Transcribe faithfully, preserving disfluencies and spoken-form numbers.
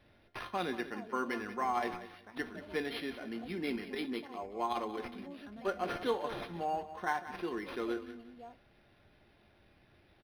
a ton of different bourbon and rye, different finishes. I mean, you name it, they make a lot of whiskey. But uh, still a small craft distillery, so that